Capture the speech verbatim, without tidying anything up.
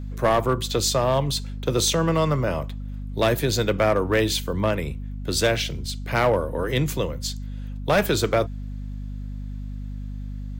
Proverbs to Psalms to the Sermon on the Mount, life isn't about a race for money, possessions, power, or influence. Life is about